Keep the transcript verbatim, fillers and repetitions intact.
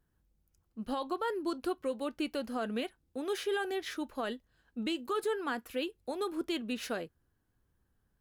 ভগবান বুদ্ধ প্রবর্তিত ধর্মের অনুশীলনের সুফল বিজ্ঞজন মাত্রেই অনুভূতির বিষয়।